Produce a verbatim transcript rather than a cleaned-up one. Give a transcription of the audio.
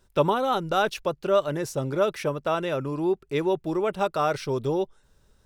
તમારા અંદાજપત્ર અને સંગ્રહ ક્ષમતાને અનુરૂપ એવો પુરવઠાકાર શોધો.